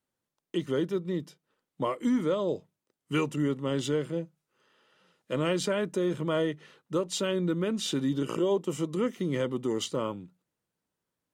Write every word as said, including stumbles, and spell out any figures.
Ik weet het niet, maar u wel. Wilt u het mij zeggen? En hij zei tegen mij, dat zijn de mensen die de grote verdrukking hebben doorstaan.